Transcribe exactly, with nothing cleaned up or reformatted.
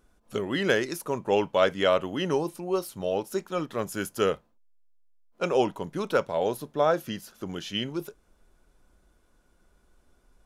The relay is controlled by the Arduino through a small signal transistor. An old computer power supply feeds the machine with